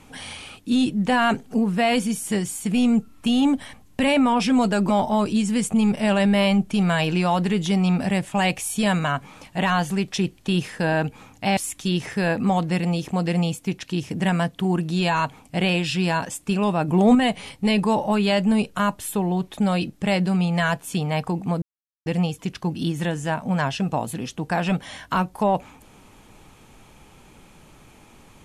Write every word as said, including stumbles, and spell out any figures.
i da u vezi sa svim tim pre možemo da go o izvesnim elementima ili određenim refleksijama različitih epskih, modernih, modernističkih dramaturgija, režija, stilova glume, nego o jednoj apsolutnoj predominaciji nekog modernističkog izraza u našem pozorištu. Kažem, ako